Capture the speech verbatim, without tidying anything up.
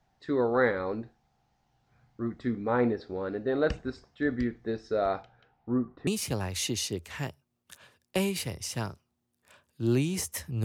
two around, root two minus one, and then let's distribute this uh, root two. 一起来试试看 A 选项 least